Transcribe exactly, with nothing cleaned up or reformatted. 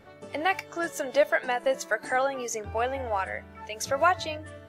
And that concludes some different methods for curling using boiling water. Thanks for watching!